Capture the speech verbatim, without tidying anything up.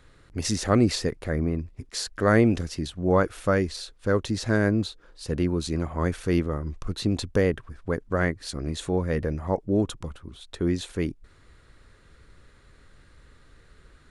Missus Honeysett came in, exclaimed at his white face, felt his hands, said he was in a high fever, and put him to bed with wet rags on his forehead and hot water bottles to his feet.